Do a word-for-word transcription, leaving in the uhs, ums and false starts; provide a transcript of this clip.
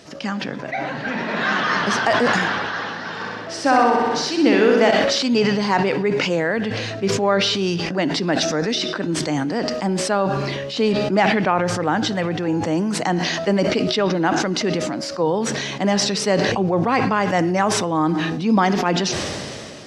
the counter, but... So she knew that she needed to have it repaired before she went too much further. She couldn't stand it. And so she met her daughter for lunch, and they were doing things. And then they picked children up from two different schools. And Esther said, oh, we're right by the nail salon. Do you mind if I just